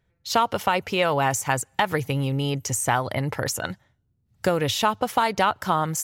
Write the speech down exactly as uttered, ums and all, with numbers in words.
Shopify P O S has everything you need to sell in person. Go to shopify.com